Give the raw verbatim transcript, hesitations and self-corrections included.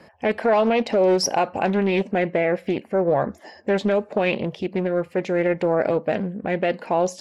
I curl my toes up underneath my bare feet for warmth. There's no point in keeping the refrigerator door open. My bed calls